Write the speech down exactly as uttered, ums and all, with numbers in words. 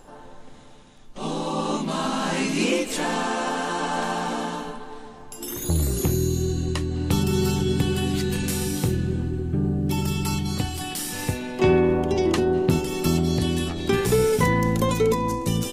Oh, my vita.